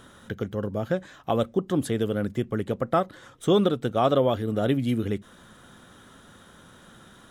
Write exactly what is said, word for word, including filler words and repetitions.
தொடர்பாக அவர் குற்றம் செய்தவர் என தீர்ப்பளிக்கப்பட்டார். சுதந்திரத்துக்கு ஆதரவாக இருந்த அறிவுஜீவிகளை